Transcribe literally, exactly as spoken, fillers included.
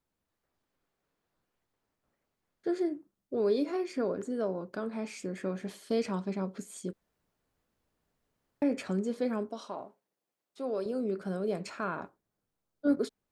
就是我一开始，我记得我刚开始的时候是非常非常不习，但是成绩非常不好，就我英语可能有点差，就是